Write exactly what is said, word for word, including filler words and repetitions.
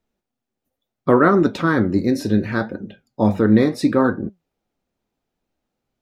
Around the time the incident happened, author Nancy Garden